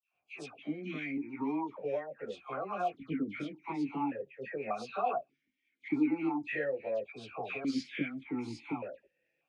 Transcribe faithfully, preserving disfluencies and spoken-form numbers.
homemade raw cooperative. Whoever has to do big things on it, just want to sell it. Because we're not there about this whole chapter and sell it.